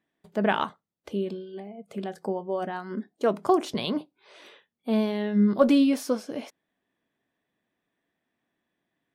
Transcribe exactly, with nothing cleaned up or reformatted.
jättebra till, till att gå våran jobbcoachning. Um, och det är ju så